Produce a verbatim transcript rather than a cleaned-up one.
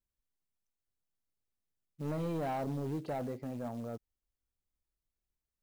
नहीं यार, मूवी क्या देखने जाऊंगा।